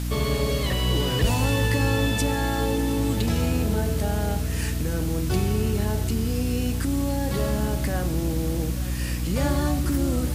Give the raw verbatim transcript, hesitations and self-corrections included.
Walau kau jauh di mata, namun di hatiku ada kamu yang ku